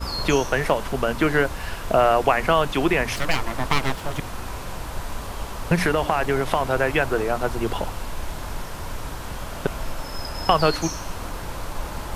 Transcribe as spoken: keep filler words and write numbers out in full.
就很少出门，就是呃晚上九点十点了他带他出去。平时的话就是放他在院子里让他自己跑，放他出。